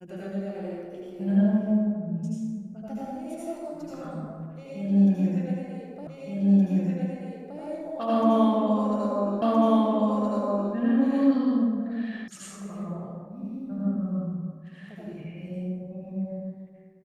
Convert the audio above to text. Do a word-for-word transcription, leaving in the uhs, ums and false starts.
私の中でやってきて、まあ、ただね、そのもちろん、ええ、いい曲がね、いっぱいええ、いい曲がね、いっぱいもうあると思うああ、ああ、なるほど。そっか。うん。うんうん。ただへえ。